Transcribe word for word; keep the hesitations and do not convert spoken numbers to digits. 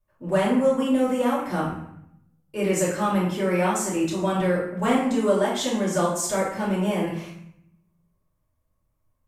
When will we know the outcome? It is a common curiosity to wonder, when do election results start coming in?